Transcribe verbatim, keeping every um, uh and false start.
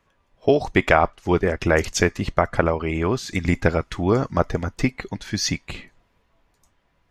Hochbegabt wurde er gleichzeitig Baccalaureus in Literatur, Mathematik und Physik.